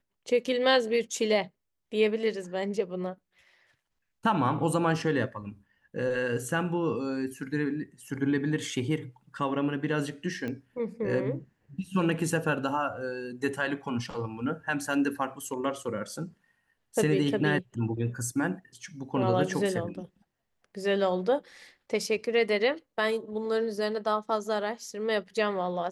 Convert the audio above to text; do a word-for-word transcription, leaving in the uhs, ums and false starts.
Çekilmez bir çile diyebiliriz bence buna. Tamam, o zaman şöyle yapalım. Ee, sen bu e, sürdürülebilir, sürdürülebilir şehir kavramını birazcık düşün. Hı Ee, hı. Bir sonraki sefer daha e, detaylı konuşalım bunu. Hem sen de farklı sorular sorarsın. Seni Tabii de ikna tabii. ettim bugün kısmen. Şu- Bu konuda Valla da çok güzel sevindim. oldu. Güzel oldu. Teşekkür ederim. Ben bunların üzerine daha fazla araştırma yapacağım valla.